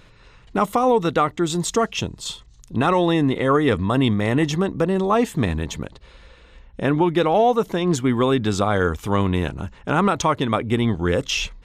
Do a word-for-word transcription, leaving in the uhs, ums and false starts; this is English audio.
Now follow the doctor's instructions, not only in the area of money management, but in life management. And we'll get all the things we really desire thrown in. And I'm not talking about getting rich.